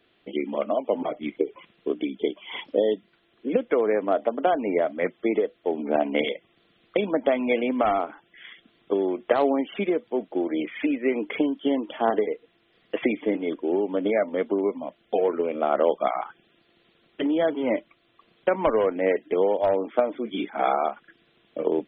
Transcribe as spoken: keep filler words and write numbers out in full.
ချိန်ပေါ့နော်ဗမာပြည်ဟိုဒီချိန်အဲလွတ်တော်ထဲမှာသမ္မတနေရာမဲပေးတဲ့ပုံစံနဲ့အဲ့မတိုင်ငယ်လေးမှာဟိုတာဝန်ရှိတဲ့ပုဂ္ဂိုလ်တွေစီစဉ်ခင်းကျင်းထားတဲ့အစီအစဉ်တွေကိုမနေ့ကမဲပေးပွဲမှာပေါ်လွင်လာတော့ကတနည်းအားဖြင့်တမတော်နဲ့ဒေါ်အောင်ဆန်းစုကြည်ဟာဟို